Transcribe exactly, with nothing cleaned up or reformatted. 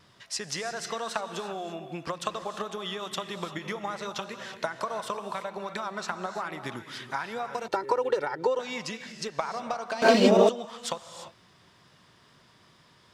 से जीआरएस कर जो प्रच्छद पटर जो ये अच्छा वीडियो महाशय अच्छा असल मुखाटा को आम सामना को आनी आने गोटे राग रही बारंबार कहीं